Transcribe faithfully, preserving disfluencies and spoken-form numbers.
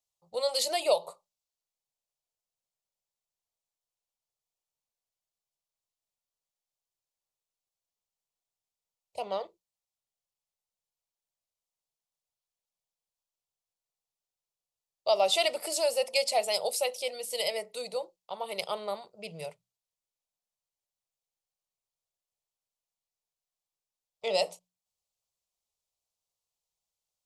Bunun dışında yok. Tamam. Valla şöyle bir kısa özet geçersen, yani offside kelimesini evet duydum ama hani anlam bilmiyorum. Evet.